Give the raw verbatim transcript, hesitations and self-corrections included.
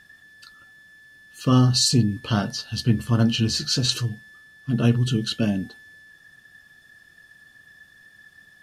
Phar Sin Pat has been financially successful and able to expand.